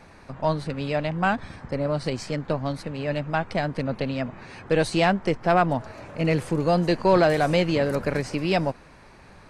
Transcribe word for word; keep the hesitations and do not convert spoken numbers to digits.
once millones más, tenemos seiscientos once millones más que antes no teníamos. Pero si antes estábamos en el furgón de cola de la media de lo que recibíamos